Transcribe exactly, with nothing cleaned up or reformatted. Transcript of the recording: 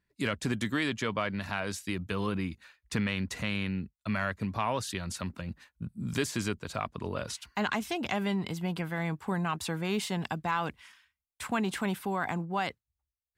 you know, to the degree that Joe Biden has the ability to maintain American policy on something, this is at the top of the list. And I think Evan is making a very important observation about twenty twenty-four and what